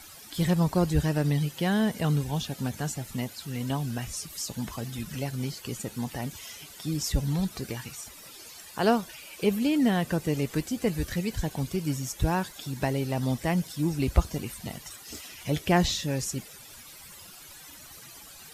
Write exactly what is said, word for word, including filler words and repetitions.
qui rêve encore du rêve américain et en ouvrant chaque matin sa fenêtre sous l'énorme massif sombre du Glernich, qui est cette montagne qui surmonte Garis. Alors, Evelyne, quand elle est petite, elle veut très vite raconter des histoires qui balayent la montagne, qui ouvrent les portes et les fenêtres. Elle cache ses